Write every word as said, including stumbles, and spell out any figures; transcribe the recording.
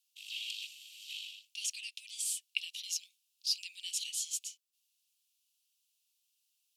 Parce que la police et la prison sont des menaces racistes.